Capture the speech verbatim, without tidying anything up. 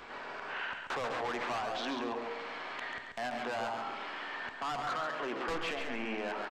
twelve forty-five Zulu, and uh, I'm currently approaching the uh,